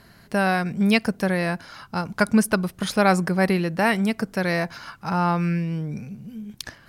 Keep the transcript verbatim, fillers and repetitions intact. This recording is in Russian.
Это некоторые, как мы с тобой в прошлый раз говорили, да, некоторые... Эм,